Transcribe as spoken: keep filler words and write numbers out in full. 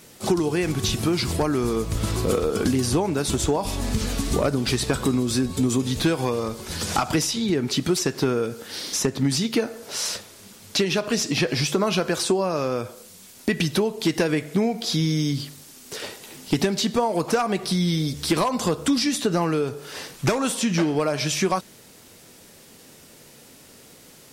Colorer un petit peu, je crois, le, euh, les ondes hein, ce soir. Ouais, donc j'espère que nos, nos auditeurs euh, apprécient un petit peu cette, euh, cette musique. Tiens, j'apprécie, justement, j'aperçois euh, Pépito qui est avec nous, qui, qui est un petit peu en retard, mais qui, qui rentre tout juste dans le, dans le studio. Voilà, je suis rassuré.